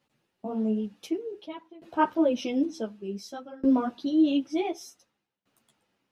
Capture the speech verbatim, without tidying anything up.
Only two captive populations of the southern markhor exist.